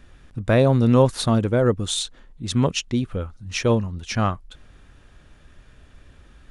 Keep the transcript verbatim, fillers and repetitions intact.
The bay on the north side of Erebus is much deeper than shown on the chart.